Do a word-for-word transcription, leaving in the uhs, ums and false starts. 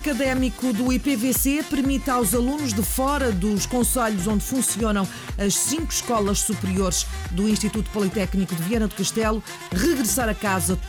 académico do I P V C permite aos alunos de fora dos concelhos onde funcionam as cinco escolas superiores do Instituto Politécnico de Viana do Castelo regressar a casa